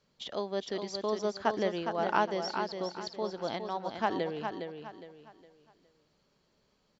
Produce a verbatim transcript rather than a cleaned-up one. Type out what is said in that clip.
over to disposable cutlery, while others use both disposable and normal cutlery.